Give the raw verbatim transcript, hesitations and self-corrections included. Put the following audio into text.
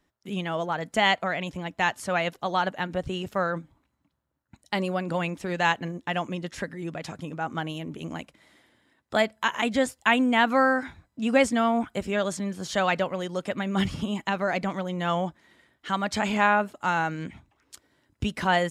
you know, a lot of debt or anything like that. So I have a lot of empathy for anyone going through that. And I don't mean to trigger you by talking about money and being like, but I, I just, I never, you guys know, if you're listening to the show, I don't really look at my money ever. I don't really know how much I have um, because